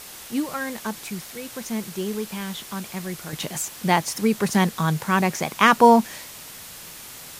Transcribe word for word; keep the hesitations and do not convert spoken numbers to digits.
You earn up to three percent daily cash on every purchase. That's three percent on products at Apple,